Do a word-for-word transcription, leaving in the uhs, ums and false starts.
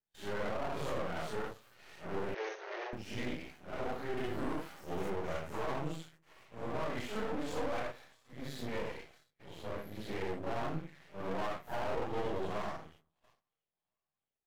zero episode master, G, I will create a group full of drums, and we want to be sure we select P C A. We'll select P C A one, and we want all the globals on.